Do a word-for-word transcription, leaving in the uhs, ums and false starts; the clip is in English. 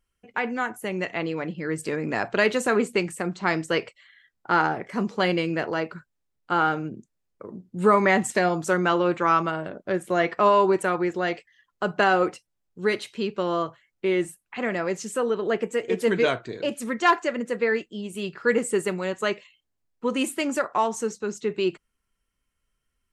I'm not saying that anyone here is doing that, but I just always think sometimes like uh, complaining that like um, romance films or melodrama is like, oh, it's always like about rich people is, I don't know. It's just a little like it's a, it's, it's reductive. A, it's reductive and it's a very easy criticism when it's like, well, these things are also supposed to be